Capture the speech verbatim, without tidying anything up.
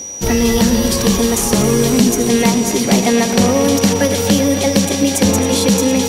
From a young age, taking my soul into the masses, writing my poems for the few that looked at me, took to me, shook to me.